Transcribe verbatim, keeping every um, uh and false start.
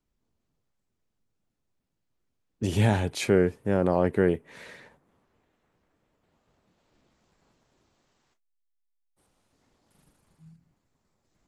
Yeah, true. Yeah, no, I agree.